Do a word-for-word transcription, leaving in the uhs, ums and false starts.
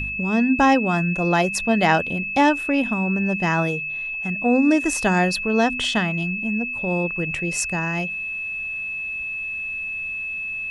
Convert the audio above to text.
One by one the lights went out in every home in the valley, and only the stars were left shining in the cold wintry sky.